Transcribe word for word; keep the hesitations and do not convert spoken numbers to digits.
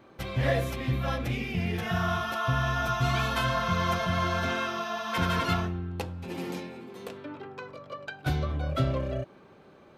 Es mi familia.